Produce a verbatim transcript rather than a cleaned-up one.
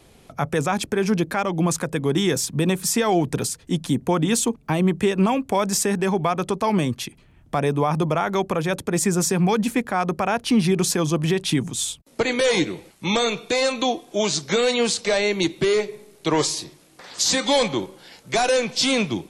apesar de prejudicar algumas categorias, beneficia outras e que, por isso, a M P não pode ser derrubada totalmente. Para Eduardo Braga, o projeto precisa ser modificado para atingir os seus objetivos. Primeiro, mantendo os ganhos que a M P trouxe. Segundo, garantindo